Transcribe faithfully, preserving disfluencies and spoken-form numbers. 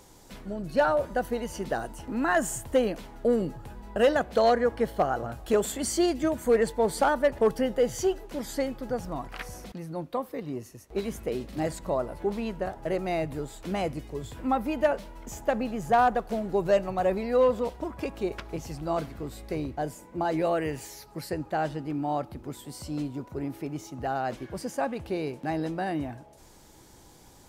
Mundial da Felicidade. Mas tem um relatório que fala que o suicídio foi responsável por trinta e cinco por cento das mortes. Eles não estão felizes. Eles têm na escola comida, remédios, médicos, uma vida estabilizada com um governo maravilhoso. Por que que esses nórdicos têm as maiores porcentagens de morte por suicídio, por infelicidade? Você sabe que na Alemanha